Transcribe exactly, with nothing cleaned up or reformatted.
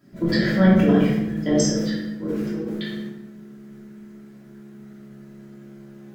or to find life in the desert or the thought.